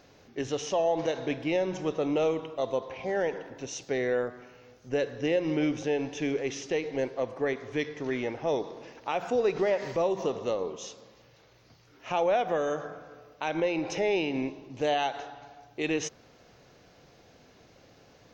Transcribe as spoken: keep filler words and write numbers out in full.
is a psalm that begins with a note of apparent despair that then moves into a statement of great victory and hope. I fully grant both of those. However, I maintain that it is